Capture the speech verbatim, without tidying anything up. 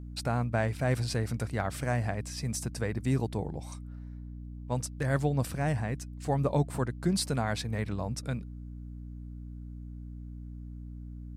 staan bij vijfenzeventig jaar vrijheid sinds de Tweede Wereldoorlog. Want de herwonnen vrijheid vormde ook voor de kunstenaars in Nederland een